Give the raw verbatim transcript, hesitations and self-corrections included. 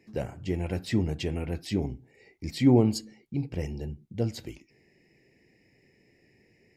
Da generaziun a generaziun ils giuvens imprendan dals vegls.